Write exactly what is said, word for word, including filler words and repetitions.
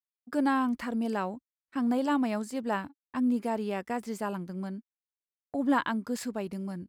गोनांथार मेलाव थांनाय लामायाव जेब्ला आंनि गारिआ गाज्रि जालांदोंमोन, अब्ला आं गोसो बायदोंमोन।